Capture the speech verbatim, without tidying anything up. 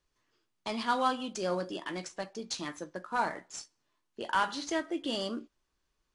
and how well you deal with the unexpected chance of the cards. The object of the game